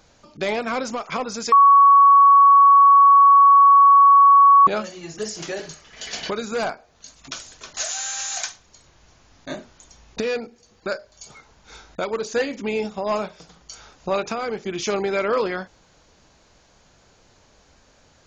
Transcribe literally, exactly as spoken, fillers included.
Dan, how does my how does this? Yeah. To use this, you could. What is that? Huh? Dan, that that would have saved me a lot of a lot of time if you'd have shown me that earlier.